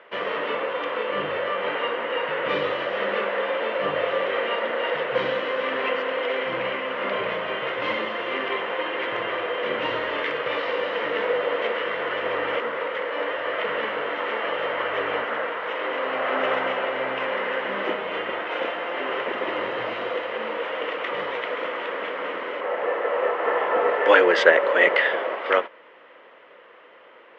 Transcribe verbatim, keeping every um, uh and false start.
Boy, was that quick. From